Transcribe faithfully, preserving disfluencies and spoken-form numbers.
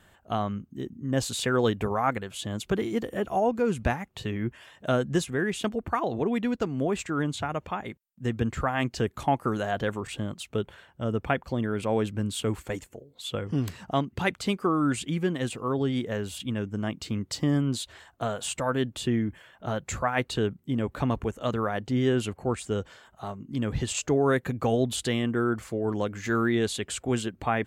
um, necessarily derogative sense, but it, it all goes back to uh, this very simple problem. What do we do with the moisture inside a pipe? They've been trying to conquer that ever since, but uh, the pipe cleaner has always been so faithful. So hmm. um, pipe tinkerers, even as early as, you know, the nineteen tens, uh, started to uh, try to, you know, come up with other ideas. Of course, the, um, you know, historic gold standard for luxurious, exquisite pipe